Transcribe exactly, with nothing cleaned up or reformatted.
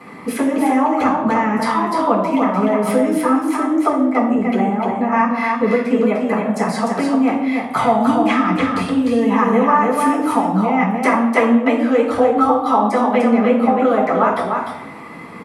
ฟื้นแล้วกลับมาชอบจะบ่นที่หลังเลยฟื้นฟื้นฟื้นฟื้นกันอีกแล้วนะคะหรือบางทีเนี่ยกลับมาจากช้อปปิ้งเนี่ยของของหายทุกทีเลยค่ะเรียกว่าซื้อของเนี่ยจำเป็นไม่เคยครบของจำเป็นเนี่ยไม่ครบเลยแต่ว่าแต่ว่า